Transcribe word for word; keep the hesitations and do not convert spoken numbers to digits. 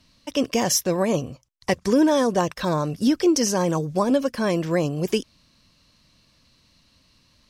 Second guess the ring. At Blue Nile dot com, you can design a one-of-a-kind ring with the